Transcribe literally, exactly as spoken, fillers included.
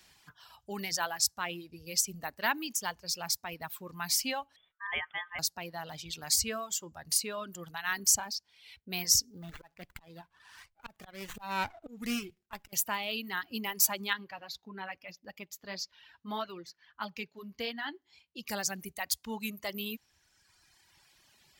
Un és a l'espai, diguéssim, de tràmits, l'altre és l'espai de formació, l'espai de legislació, subvencions, ordenances, més, més d'aquest caire. A través d'obrir aquesta eina i anar ensenyant cadascuna d'aquests, d'aquests tres mòduls el que contenen i que les entitats puguin tenir